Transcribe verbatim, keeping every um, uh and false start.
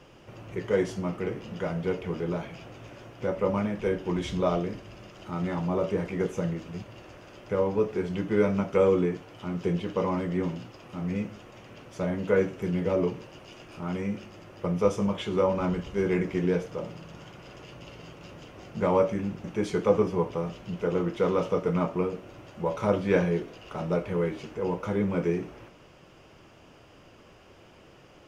एका इसमाकडे गांजा ठेवलेला आहे। त्याप्रमाणे ते पोलिसला आले आणि आम्हाला ती हकीकत सांगितली। त्याबाबत एस डी पी ओ यांना कळवले आणि त्यांची परवानगी घेऊन आम्ही सायंकाळी तिथे निघालो आणि पंचासमक्ष जाऊन आम्ही तिथे रेड केली असता गावातील तिथे शेतातच होता। त्याला विचारलं असता त्यांना आपलं वखार जी आहे कांदा ठेवायची त्या वखारीमध्ये